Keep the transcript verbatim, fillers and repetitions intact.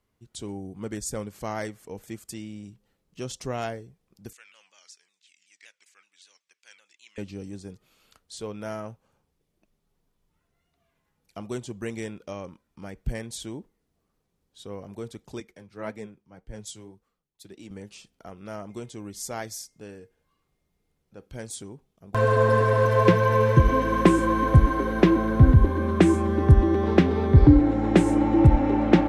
to maybe seventy-five or fifty. Just try different numbers and you, you get different results depending on the image you're using. So now I'm going to bring in um, my pencil. So I'm going to click and drag in my pencil to the image. Um, now I'm going to resize the the pencil. I'm going to